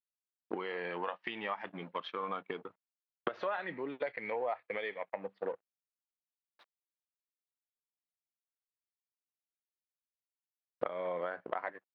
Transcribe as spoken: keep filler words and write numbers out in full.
و ورافينيا واحد من برشلونة كده، بس هو يعني بيقول لك إن هو احتمال يبقى محمد صلاح. آه هتبقى حاجة